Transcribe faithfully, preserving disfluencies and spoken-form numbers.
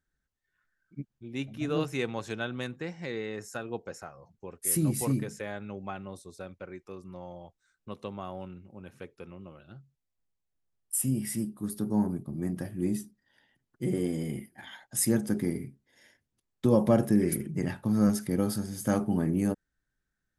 Líquidos y emocionalmente eh, es algo pesado, porque no Sí, porque sí. sean humanos o sean perritos no, no toma un, un efecto en uno, ¿verdad? Sí, sí, justo como me comentas, Luis. Eh, ah, cierto que tú, aparte de, de las cosas asquerosas, has estado con el miedo